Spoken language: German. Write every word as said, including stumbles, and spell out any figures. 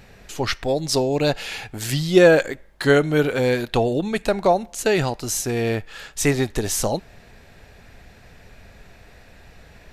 von Sponsoren. Wie gehen wir äh, da um mit dem Ganzen? Ich habe das äh, sehr interessant